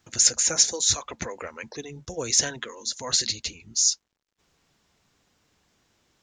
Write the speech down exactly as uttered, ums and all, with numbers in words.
of a successful soccer program including boys and girls varsity teams.